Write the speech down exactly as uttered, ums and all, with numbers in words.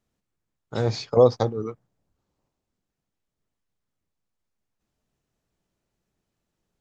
ماشي خلاص، حلو ده.